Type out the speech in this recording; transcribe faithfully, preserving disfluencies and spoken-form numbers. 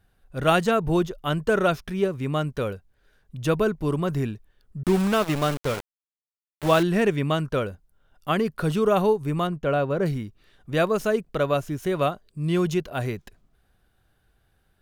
राजा भोज आंतरराष्ट्रीय विमानतळ, जबलपूरमधील डुमना विमानतळ, ग्वाल्हेर विमानतळ आणि खजुराहो विमानतळावरही व्यावसायिक प्रवासी सेवा नियोजित आहेत.